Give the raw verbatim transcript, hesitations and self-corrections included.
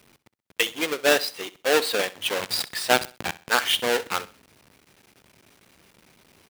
The university also enjoyed success at national and